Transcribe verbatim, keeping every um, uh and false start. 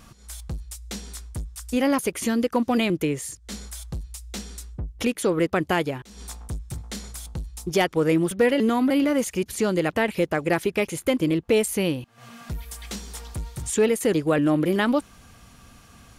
Ir a la sección de componentes. Clic sobre pantalla. Ya podemos ver el nombre y la descripción de la tarjeta gráfica existente en el P C. Suele ser igual nombre en ambos.